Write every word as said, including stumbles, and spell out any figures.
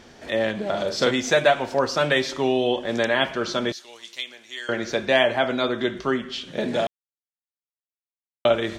And uh, so he said that before Sunday school, and then after Sunday school, he came in here and he said, "Dad, have another good preach." And uh, buddy,